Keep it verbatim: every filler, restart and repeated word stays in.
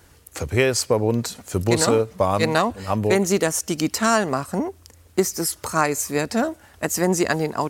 Verkehrsverbund für Busse, genau, Bahnen genau. in Hamburg. Wenn Sie das digital machen, ist es preiswerter, als wenn Sie an den Autos